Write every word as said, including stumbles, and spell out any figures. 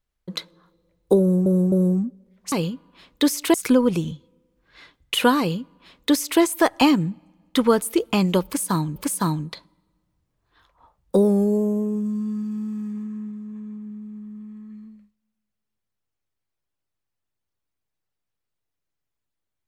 Om. Try to stress slowly. Try to stress the M towards the end of the sound. The sound. Om.